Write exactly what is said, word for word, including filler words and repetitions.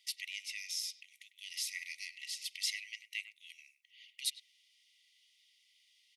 experiencias un poco desagradables, especialmente con, pues,